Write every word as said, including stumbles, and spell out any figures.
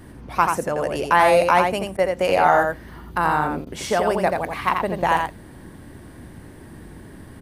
possibility. I, I think that they are um, showing that what happened that